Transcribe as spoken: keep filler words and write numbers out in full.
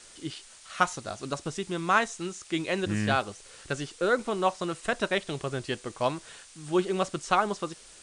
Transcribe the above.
Ich hasse das. Und das passiert mir meistens gegen Ende des hm. Jahres, dass ich irgendwann noch so eine fette Rechnung präsentiert bekomme, wo ich irgendwas bezahlen muss, was ich